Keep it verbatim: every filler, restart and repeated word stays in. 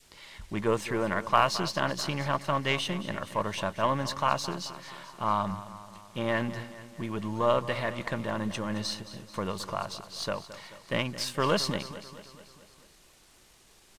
We go through in our classes down at Senior Health Foundation, in our Photoshop Elements classes, um, and we would love to have you come down and join us for those classes. So thanks for listening.